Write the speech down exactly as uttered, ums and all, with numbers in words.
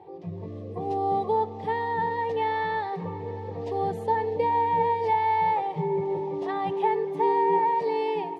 I can tell it